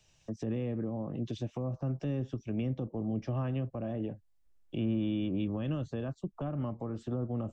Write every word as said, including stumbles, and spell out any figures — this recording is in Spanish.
el cerebro. Entonces fue bastante sufrimiento por muchos años para ella. Y, y bueno, ese era su karma, por decirlo de alguna